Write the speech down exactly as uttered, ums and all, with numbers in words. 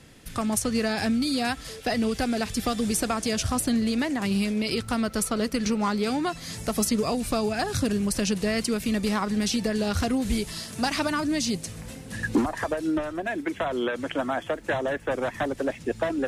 مصادر أمنية فإنه تم الاحتفاظ بسبعة أشخاص لمنعهم إقامة صلاة الجمعة اليوم. تفاصيل أوفى وآخر المستجدات وفينا بها عبد المجيد الخروبي. مرحبا عبد المجيد. مرحبا منال. بالفعل مثل ما أشرت على إثر حالة الاحتقان